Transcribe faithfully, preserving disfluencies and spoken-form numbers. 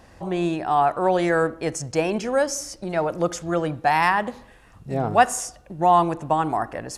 Me uh, earlier, it's dangerous. You know, it looks really bad. Yeah. What's wrong with the bond market?